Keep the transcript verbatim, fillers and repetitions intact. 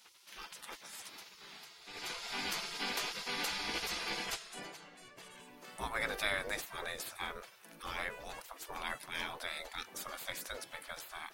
What we're going to do in this one is um, I walk them through a local L doing that sort of distance because that